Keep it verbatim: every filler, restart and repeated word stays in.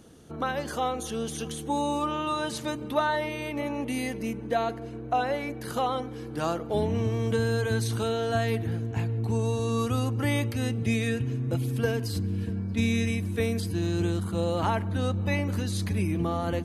My gaan soos ek spoorloos verdwyn en deur die dak uitgaan. Daaronder is geluide, ek hoor hoe breek het deur 'n flits. Deur die venster gehardloop en geskree, maar ek